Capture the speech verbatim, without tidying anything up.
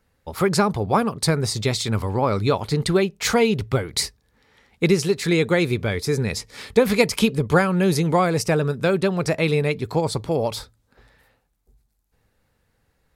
Well, for example, why not turn the suggestion of a royal yacht into a trade boat? It is literally a gravy boat, isn't it? Don't forget to keep the brown-nosing royalist element, though. Don't want to alienate your core support.